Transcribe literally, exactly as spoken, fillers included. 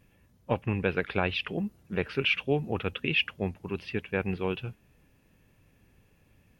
Ob nun besser Gleichstrom, Wechselstrom oder Drehstrom produziert werden sollte?